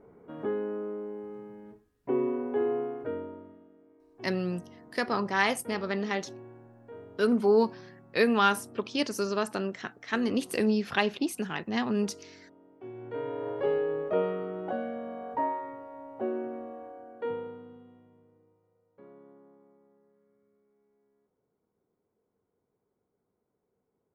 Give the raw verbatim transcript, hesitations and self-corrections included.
Ähm, Körper und Geist, ne, aber wenn halt irgendwo irgendwas blockiert ist oder sowas, dann kann, kann nichts irgendwie frei fließen halt, ne? Und